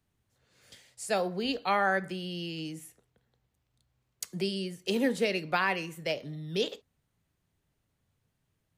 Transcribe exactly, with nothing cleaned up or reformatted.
So we are these, these energetic bodies that mix